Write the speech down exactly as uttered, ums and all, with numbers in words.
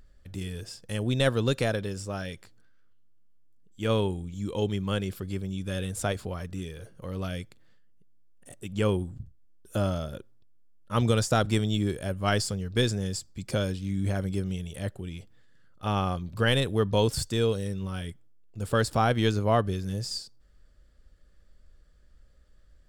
ideas. And we never look at it as like, yo, you owe me money for giving you that insightful idea, or like, yo, uh, I'm going to stop giving you advice on your business because you haven't given me any equity. Um, granted, we're both still in like the first five years of our business.